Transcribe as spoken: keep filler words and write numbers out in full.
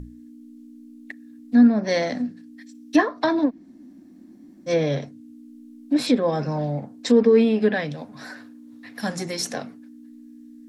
なので、いや、あの、で、むしろあの、ちょうどいいぐらいの感じでした。